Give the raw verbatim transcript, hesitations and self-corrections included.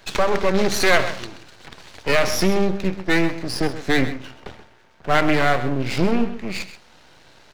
está no caminho certo. É assim que tem que ser feito. Caminharmos juntos